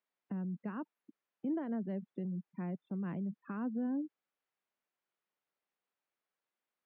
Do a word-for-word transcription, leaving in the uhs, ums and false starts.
Ähm, gab es in deiner Selbstständigkeit schon mal eine Phase